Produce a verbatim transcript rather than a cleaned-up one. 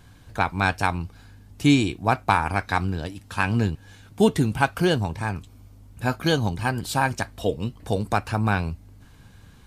กลับมาจำที่วัดป่าระกำเหนืออีกครั้งหนึ่งพูดถึงพระเครื่องของท่านพระเครื่องของท่านสร้างจากผงผงปัทมัง